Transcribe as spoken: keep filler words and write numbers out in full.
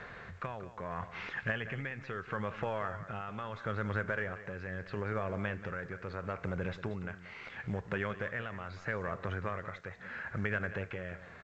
kaukaa, eli mentor from afar. Uh, mä uskon semmoiseen periaatteeseen, että sulla on hyvä olla mentoreita, jotta sä et välttämättä edes tunne, mutta joiden elämää sä seuraat tosi tarkasti, mitä ne tekee,